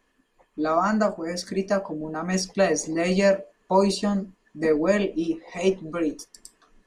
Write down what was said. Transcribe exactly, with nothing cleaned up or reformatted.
La banda fue descrita como una mezcla de Slayer, Poison, The Well y Hatebreed.